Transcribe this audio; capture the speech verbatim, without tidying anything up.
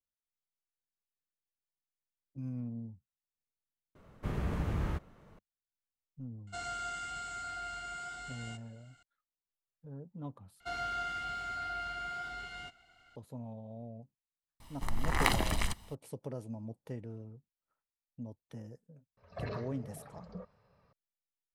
うん、うん。えーえーなんか、その、なんか猫がトキソプラズマ持っているのって結構多いんですか？